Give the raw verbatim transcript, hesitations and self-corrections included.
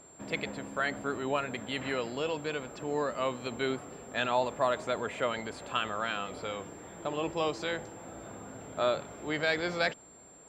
Ticket to Frankfurt, we wanted to give you a little bit of a tour of the booth and all the products that we're showing this time around. So come a little closer. Uh, we've this is actually